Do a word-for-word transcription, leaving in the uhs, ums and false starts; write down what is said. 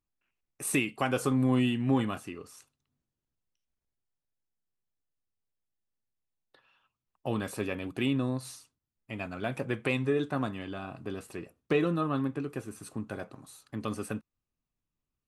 Sí, cuando son muy, muy masivos. O una estrella de neutrinos, enana blanca, depende del tamaño de la, de la estrella. Pero normalmente lo que haces es juntar átomos. Entonces, en-